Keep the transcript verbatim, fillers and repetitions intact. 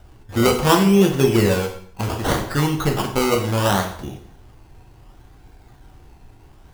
The economy of the widow as the supreme principle of morality.